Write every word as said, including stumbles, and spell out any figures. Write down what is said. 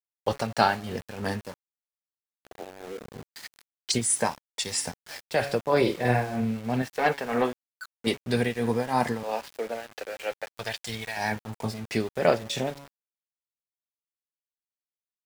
ottanta anni letteralmente. Ci sta, ci sta. Certo, poi ehm, onestamente non l'ho visto, dovrei recuperarlo assolutamente per, per poterti dire qualcosa in più, però sinceramente